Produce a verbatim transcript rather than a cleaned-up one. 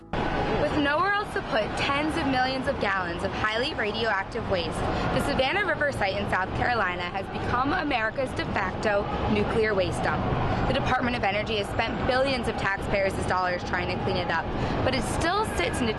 With nowhere else to put tens of millions of gallons of highly radioactive waste, the Savannah River site in South Carolina has become America's de facto nuclear waste dump. The Department of Energy has spent billions of taxpayers' dollars trying to clean it up, but it still sits in a